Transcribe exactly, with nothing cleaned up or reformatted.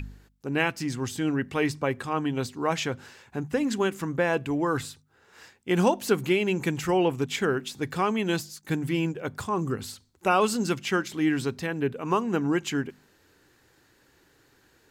The Nazis were soon replaced by communist Russia, and things went from bad to worse. In hopes of gaining control of the church, the communists convened a congress. Thousands of church leaders attended, among them Richard.